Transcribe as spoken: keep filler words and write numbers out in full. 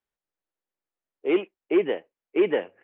ايه ايه ده ايه ده